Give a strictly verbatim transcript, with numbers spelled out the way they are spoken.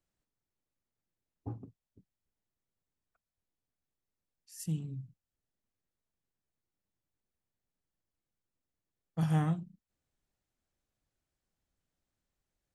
Sim. Aham.